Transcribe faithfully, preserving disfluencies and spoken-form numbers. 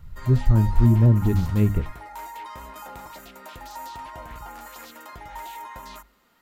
This time three men didn't make it.